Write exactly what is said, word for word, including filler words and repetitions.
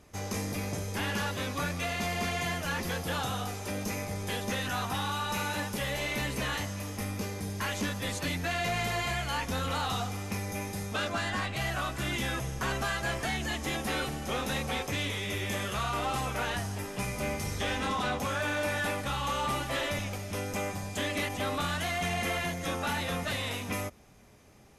And I've been working like a dog. It's been a hard day's night. I should be sleeping like a log. But when I get home to you, I find the things that you do will make me feel alright. You know I work all day to get your money to buy your things.